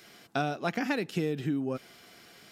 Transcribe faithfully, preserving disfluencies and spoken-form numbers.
Uh, like I had a kid who was